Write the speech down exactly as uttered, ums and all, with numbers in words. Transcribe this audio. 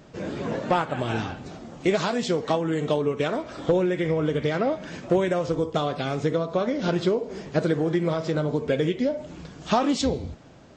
පාඨමාලාව. ඒක හරි ෂෝ කවුලුවෙන් කවුලුවට යනවා. හෝල් එකෙන් හෝල් එකට යනවා. පොයේ දවසකුත් ආව chance එකක් වගේ හරි ෂෝ. ඇතුලේ බෝධින් වහන්සේ නමකුත් වැඩ හිටියා. හරි ෂෝ.